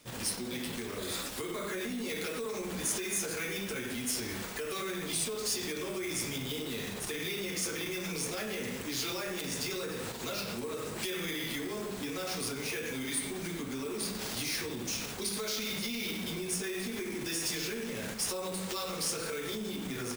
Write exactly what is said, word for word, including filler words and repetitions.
Республики Беларусь. Вы поколение, которому предстоит сохранить традиции, которое несет в себе новые изменения, стремление к современным знаниям и желание сделать наш город, первый регион и нашу замечательную Республику Беларусь еще лучше. Пусть ваши идеи, инициативы и достижения станут вкладом в сохранение и развитие